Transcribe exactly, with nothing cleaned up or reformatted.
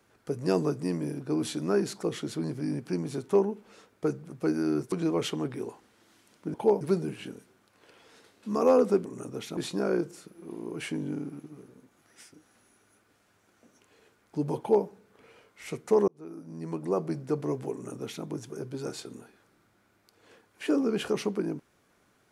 поднял над ними гору Синай и сказал, что если вы не примете Тору, будет ваша могила. Легко вынуждены. Мораль это объясняет очень глубоко, что Тора не могла быть добровольной, должна быть обязательной. Вообще, надо вещь хорошо понимать.